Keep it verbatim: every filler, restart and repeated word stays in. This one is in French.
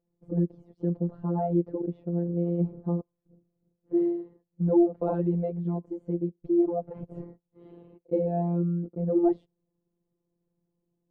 qui soutient ton travail et tout, et je suis mal, mais non. Non, pas les mecs gentils, c'est les pires en fait. Et, euh, et donc moi, je